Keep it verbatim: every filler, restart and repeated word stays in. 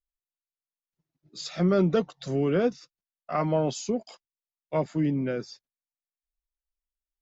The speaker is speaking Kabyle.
Sseḥman-d akk ṭbulat, ɛemmren ssuq ɣef uyennat.